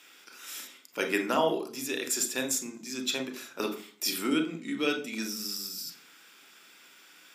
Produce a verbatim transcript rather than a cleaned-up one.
Weil genau diese Existenzen, diese Champions, also sie würden über die